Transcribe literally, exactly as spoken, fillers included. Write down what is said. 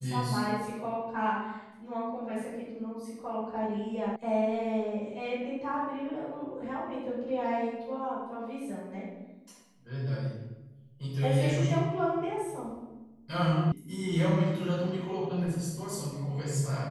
Isso. jamais se colocar numa conversa que tu não se colocaria. É, é tentar abrir o- realmente ampliar aí tua, tua visão, né? Verdade. Então, É e sempre ter um plano de ação. Aham. E realmente eu tô, já tô me colocando nessa situação de conversar